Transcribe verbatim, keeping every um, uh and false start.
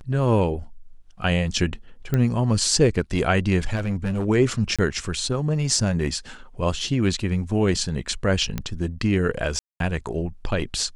"No," I answered, turning almost sick at the idea of having been away from church for so many Sundays while she was giving voice and expression to the dear asthmatic old pipes.